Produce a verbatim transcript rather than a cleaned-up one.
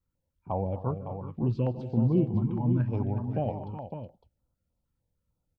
However, results from movement on the Hayward Fault.